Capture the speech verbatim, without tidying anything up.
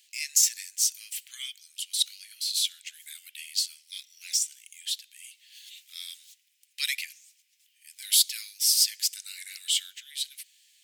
incidence of problems with scoliosis surgery nowadays, a lot less than it used to be. Um, but again, there's still six to nine hour surgeries, and if